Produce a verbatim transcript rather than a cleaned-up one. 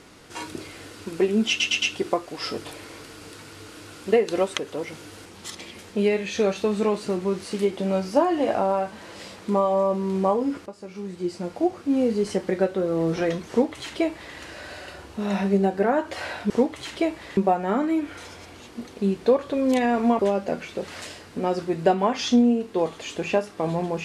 блинчики покушают. Да и взрослые тоже. Я решила, что взрослые будут сидеть у нас в зале, а малых посажу здесь на кухне. Здесь я приготовила уже им фруктики, виноград, фруктики, бананы. И торт у меня мама была, так что у нас будет домашний торт, что сейчас, по-моему,